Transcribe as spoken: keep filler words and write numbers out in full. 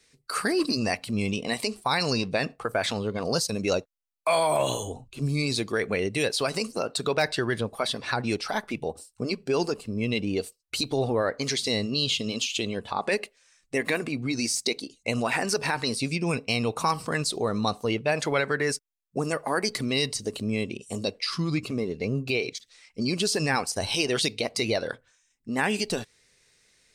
craving that community. And I think finally event professionals are going to listen and be like, oh, community is a great way to do it. So I think the, to go back to your original question of how do you attract people, when you build a community of people who are interested in niche and interested in your topic, they're going to be really sticky. And what ends up happening is if you do an annual conference or a monthly event or whatever it is, when they're already committed to the community and they're truly committed, engaged, and you just announce that, hey, there's a get together. Now you get to